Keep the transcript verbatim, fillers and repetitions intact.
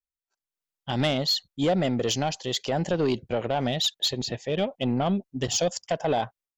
A més, hi ha membres nostres que han traduït programes sense fer-ho en nom de Softcatalà.